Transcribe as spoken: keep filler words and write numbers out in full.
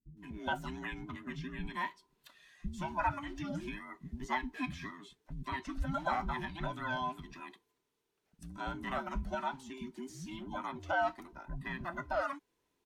Nothing encouraging in that. So what I'm going to do here is add pictures. I took them all by hanging out, they're all over the joint. And then I'm going to put up so you can see what I'm talking about, okay? Number bottom.